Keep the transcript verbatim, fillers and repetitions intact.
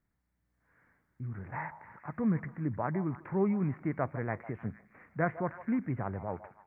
You relax. Automatically body will throw you in a state of relaxation. That's what sleep is all about.